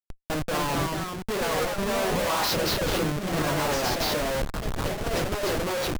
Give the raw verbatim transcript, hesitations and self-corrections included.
And, um, you know, no process, you know, all that. So, it was a much